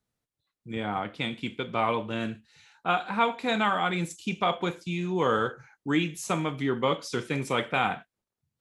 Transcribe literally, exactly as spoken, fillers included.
Yeah, I can't keep it bottled in. Uh, how can our audience keep up with you or read some of your books or things like that?